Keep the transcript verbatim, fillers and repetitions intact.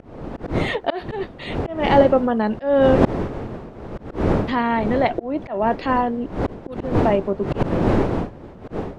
ใช่ไหมอะไรประมาณนั้น เออ ใช่ นั่นแหละ อุ๊ย แต่ว่าถ้าพูดเรื่องไปโปรตุเกส